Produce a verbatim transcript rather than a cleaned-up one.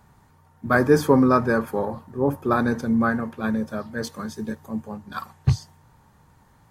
By this formula, therefore, dwarf planet and minor planet are best considered compound nouns.